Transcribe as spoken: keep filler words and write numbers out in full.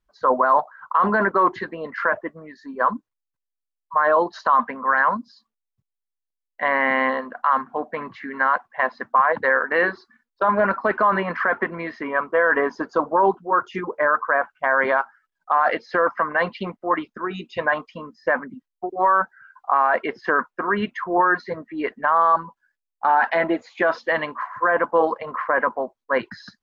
so well. I'm going to go to the Intrepid Museum, my old stomping grounds, and I'm hoping to not pass it by. There it is. So I'm going to click on the Intrepid Museum. There it is. It's a World War Two aircraft carrier. Uh, it served from nineteen forty-three to nineteen seventy-four. Uh, it served three tours in Vietnam, uh, and it's just an incredible, incredible place.